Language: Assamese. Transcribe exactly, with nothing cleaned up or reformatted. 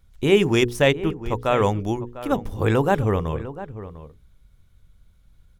এই ৱেবছাইটটোত থকা ৰংবোৰ কিবা ভয়লগা ধৰণৰ।